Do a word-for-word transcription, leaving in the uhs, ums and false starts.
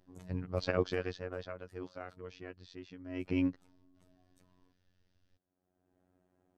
En wat zij ook zeggen is, hè, wij zouden dat heel graag door shared decision making